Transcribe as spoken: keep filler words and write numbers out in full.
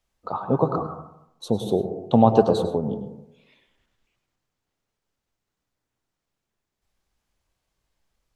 か、よっかか。そうそう。泊まってたそこに。